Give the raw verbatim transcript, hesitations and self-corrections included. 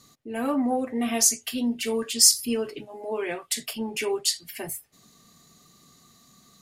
Lower Morden has a King George's Field in memorial to King George the Fifth.